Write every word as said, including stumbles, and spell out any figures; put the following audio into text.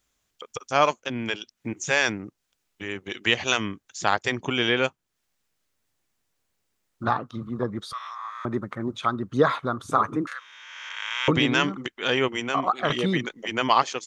تعرف ان الانسان بي- بي- بيحلم ساعتين كل ليله؟ لا، جديده دي بصراحه. دي ما كانتش عندي. بيحلم ساعتين هو كل بينام ليله؟ بي... ايوه بينام اه، بي... اكيد. بينام, بينام عشر